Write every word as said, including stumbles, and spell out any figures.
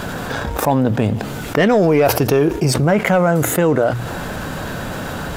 from the bin. Then all we have to do is make our own filter